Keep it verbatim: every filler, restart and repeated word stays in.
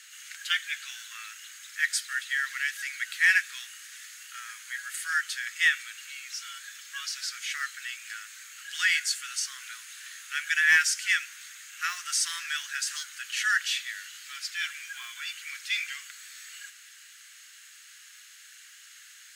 technical uh, expert here. When anything mechanical, uh, we refer to him, and he's uh, in the process of sharpening uh, the blades for the sawmill. And I'm going to ask him how the sawmill has helped the church here.